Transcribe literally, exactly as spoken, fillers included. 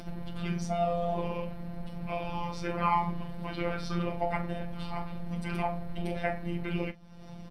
天色เออเซรั่มมอยเจอไรเซอร์ป้องกันแดดนะครับคุณไปลองตัวแฮกนี้ไปเลย